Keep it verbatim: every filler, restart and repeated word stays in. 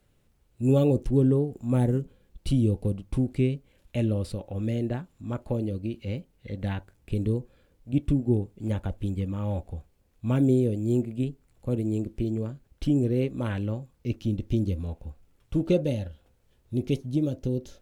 nwang'o thuolo mar tiyo kod tuke e loso omenda makonyogi e, e dak kendo gitugo nyaka pinje maoko, mamiyo nying gi kod nying pinywa ting're malo e kind pinje moko. Tuke ber nikech ji mathoth